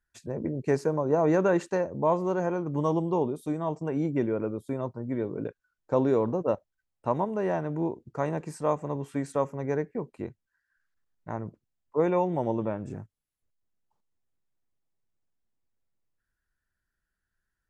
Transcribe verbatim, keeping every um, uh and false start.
İşte ne bileyim kesem ya ya da işte bazıları herhalde bunalımda oluyor. Suyun altında iyi geliyor herhalde. Suyun altına giriyor böyle. Kalıyor orada da. Tamam da yani bu kaynak israfına, bu su israfına gerek yok ki. Yani böyle olmamalı bence.